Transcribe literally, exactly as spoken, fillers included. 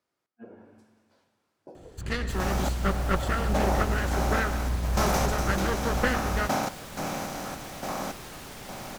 Cancer, I'm just a, a challenge you to come and ask the prayer. I know for a fact we got